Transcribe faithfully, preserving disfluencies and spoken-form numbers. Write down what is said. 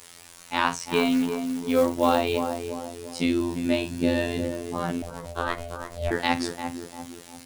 asking your wife to make good on your ex